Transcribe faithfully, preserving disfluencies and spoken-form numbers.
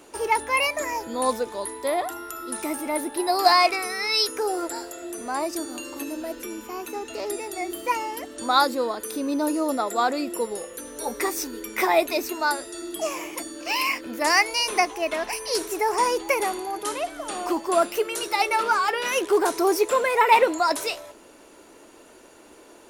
開かれない。なぜかって？いたずら好きの悪い子、魔女がこの町に誘っているのさ。魔女は君のような悪い子をお菓子に変えてしまう。残念だけど一度入ったら戻れない。ここは君みたいな悪い子が閉じ込められる町。